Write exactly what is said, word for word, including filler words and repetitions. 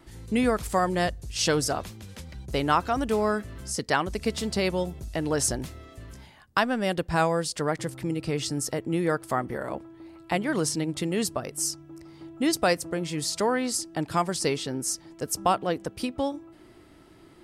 New York FarmNet shows up. They knock on the door, sit down at the kitchen table, and listen. I'm Amanda Powers, Director of Communications at New York Farm Bureau, and you're listening to News Bites. News Bites brings you stories and conversations that spotlight the people,